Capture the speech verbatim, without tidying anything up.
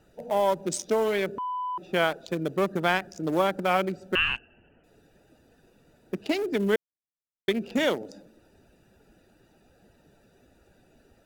of the story of the church in the book of Acts and the work of the Holy Spirit, the kingdom really has been killed.